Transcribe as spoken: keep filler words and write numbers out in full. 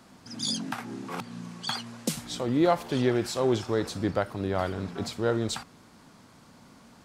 So year after year, it's always great to be back on the island. It's very inspiring.